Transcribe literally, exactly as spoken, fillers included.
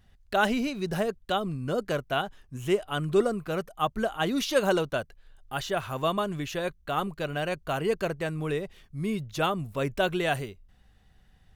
काहीही विधायक काम न करता जे आंदोलन करत आपलं आयुष्य घालवतात, अशा हवामानविषयक काम करणाऱ्या कार्यकर्त्यांमुळे मी जाम वैतागले आहे.